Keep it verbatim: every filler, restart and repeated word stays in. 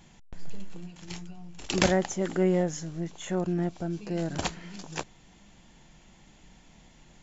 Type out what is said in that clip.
братья гаязовы черная пантера